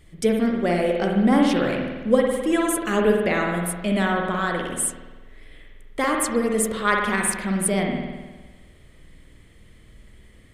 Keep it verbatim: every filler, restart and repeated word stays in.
different way of measuring what feels out of balance in our bodies. That's where this podcast comes in.